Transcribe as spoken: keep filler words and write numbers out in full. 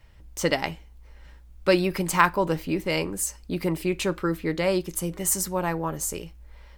today. But you can tackle the few things. You can future-proof your day. You could say, this is what I want to see.